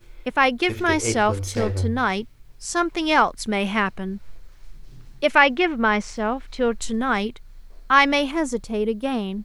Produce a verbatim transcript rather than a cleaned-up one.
If I give myself till tonight, something else may happen. If I give myself till tonight, I may hesitate again.